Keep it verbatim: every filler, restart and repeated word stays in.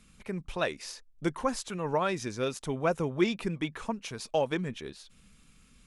second place, the question arises as to whether we can be conscious of images.